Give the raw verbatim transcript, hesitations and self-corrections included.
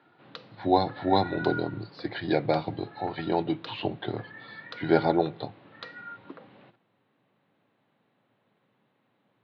Vois, vois, mon bonhomme, s'écria Barbe en riant de tout son cœur, tu verras longtemps.